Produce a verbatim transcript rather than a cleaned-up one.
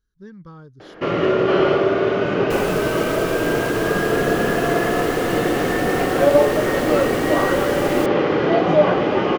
Then by the Spirit.